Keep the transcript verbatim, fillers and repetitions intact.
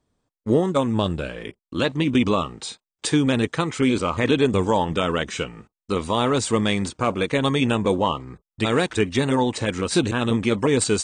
Warned on Monday, let me be blunt. Too many countries are headed in the wrong direction. The virus remains public enemy number one, Director General Tedros Adhanom Ghebreyesus